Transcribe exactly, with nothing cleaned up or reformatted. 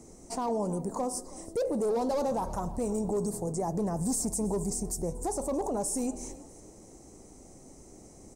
one because people they wonder what that campaign in go do for there. I've been a visiting go visit there. First of all, I'm not gonna see